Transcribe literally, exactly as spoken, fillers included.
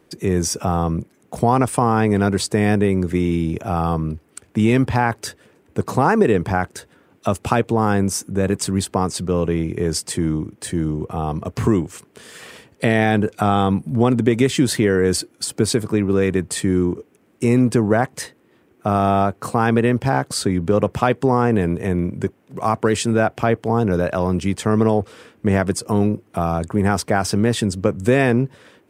is um, quantifying and understanding the um, the impact, the climate impact of pipelines that its responsibility is to to um, approve. And um, one of the big issues here is specifically related to indirect uh, climate impacts. So you build a pipeline, and, and the operation of that pipeline or that L N G terminal may have its own uh, greenhouse gas emissions. But then